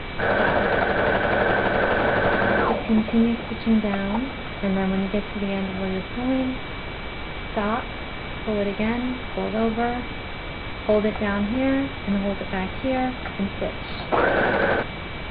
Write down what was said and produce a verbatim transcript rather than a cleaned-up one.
Continue stitching down, and then when you get to the end where you're pulling, stop, pull it again, fold over, hold it down here, and hold it back here, and stitch.